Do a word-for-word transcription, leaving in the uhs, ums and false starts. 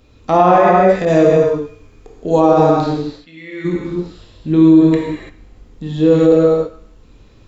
I have once you look the